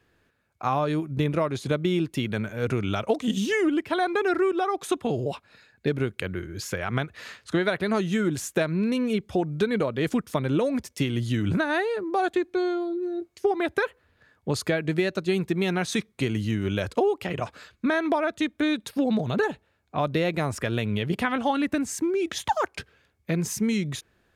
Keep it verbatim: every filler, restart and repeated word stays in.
Ja, jo, din radiostyrda biltiden rullar. Och julkalendern rullar också på. Det brukar du säga. Men ska vi verkligen ha julstämning i podden idag? Det är fortfarande långt till jul. Nej, bara typ eh, två meter. Oskar, du vet att jag inte menar cykelhjulet. Okej okay då. Men bara typ eh, två månader. Ja, det är ganska länge. Vi kan väl ha en liten smygstart? En smygstart?